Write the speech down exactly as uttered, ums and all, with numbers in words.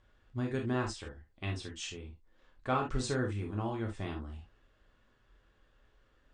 "My good master," answered she, "God preserve you and all your family."